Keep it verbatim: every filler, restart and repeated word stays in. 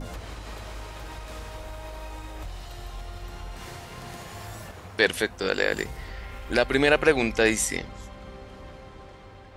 Perfecto, dale, dale. La primera pregunta dice,